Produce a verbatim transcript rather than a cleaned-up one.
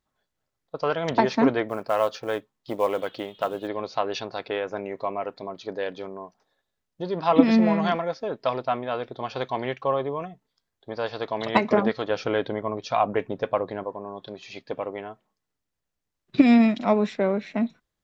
তো তাদের আমি জিজ্ঞেস আচ্ছা। করে দেখবো না তারা আসলে কি বলে বা কি, তাদের যদি কোনো সাজেশন থাকে অ্যাজ আ নিউ কামার তোমার দিকে দেওয়ার জন্য, যদি ভালো হুম কিছু মনে হুম। হয় আমার কাছে, তাহলে তো আমি তাদেরকে তোমার সাথে কমিউনিকেট করে দিব না। তুমি তাদের সাথে কমিউনিকেট করে একদম। দেখো যে আসলে তুমি কোনো কিছু আপডেট নিতে পারো কিনা বা কোনো নতুন কিছু শিখতে পারো কিনা। হুম, অবশ্যই অবশ্যই।